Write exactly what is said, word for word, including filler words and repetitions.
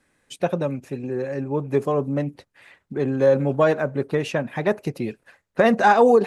بتستخدم في الويب ديفلوبمنت، الموبايل ابلكيشن، حاجات كتير. فانت اول